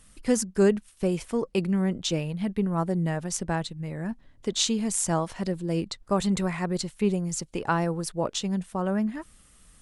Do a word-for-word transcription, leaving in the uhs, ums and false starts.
because good, faithful, ignorant Jane had been rather nervous about Amira, that she herself had of late got into a habit of feeling as if the ayah was watching and following her?